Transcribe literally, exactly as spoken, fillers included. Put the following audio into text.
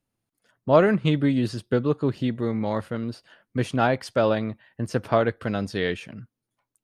Modern Hebrew uses Biblical Hebrew morphemes, Mishnaic spelling, and Sephardic pronunciation.